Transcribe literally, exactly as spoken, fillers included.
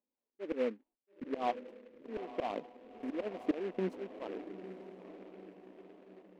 Look at him. Laugh. He was shy. Have you ever seen anything so funny?